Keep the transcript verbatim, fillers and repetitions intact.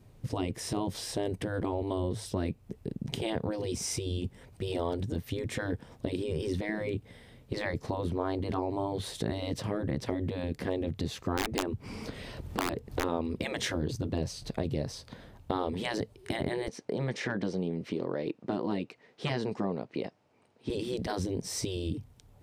like self-centered almost, like can't really see beyond the future. Like he, he's very he's very close-minded almost. It's hard it's hard to kind of describe him, but um, immature is the best, I guess. Um, he hasn't, and it's immature doesn't even feel right, but like he hasn't grown up yet. He he doesn't see